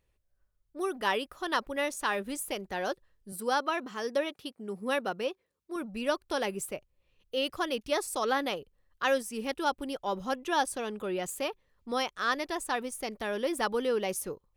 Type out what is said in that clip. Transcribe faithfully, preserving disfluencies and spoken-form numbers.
মোৰ গাড়ীখন আপোনাৰ ছাৰ্ভিছ চেণ্টাৰত যোৱাবাৰ ভালদৰে ঠিক নোহোৱাৰ বাবে মোৰ বিৰক্ত লাগিছে। এইখন এতিয়া চলা নাই আৰু যিহেতু আপুনি অভদ্ৰ আচৰণ কৰি আছে, মই আন এটা ছাৰ্ভিছ চেণ্টাৰলৈ যাবলৈ ওলাইছোঁ।